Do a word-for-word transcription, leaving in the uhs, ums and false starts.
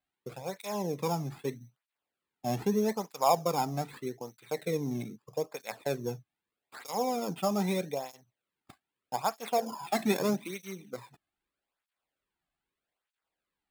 كنت فاكر يعني إني طالع من السجن، يعني السجن ده كنت باعبّر عن نفسي، وكنت فاكر إني فقدت الإحساس ده، بس هو إن شاء الله هيرجع يعني، وحتى شك شكل القلم في إيدي باح